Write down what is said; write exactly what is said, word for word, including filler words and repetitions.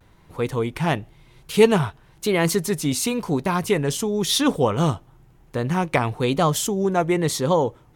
回头一看，天哪，竟然是自己辛苦搭建的树屋失火了。等他赶回到树屋那边的时候，